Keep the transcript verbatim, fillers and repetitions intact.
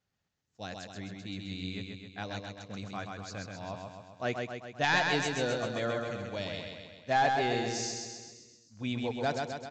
flat screen T V at like twenty-five percent off. Like, like that is the American way. That is we. That's